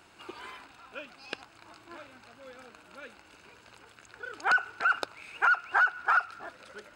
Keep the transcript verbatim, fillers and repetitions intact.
Ehi! Vai, anche voi, vai!